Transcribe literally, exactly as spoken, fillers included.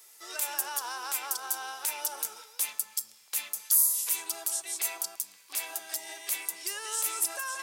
You stop